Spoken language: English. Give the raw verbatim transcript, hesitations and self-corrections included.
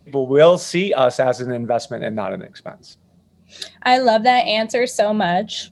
People will see us as an investment and not an expense. I love that answer so much.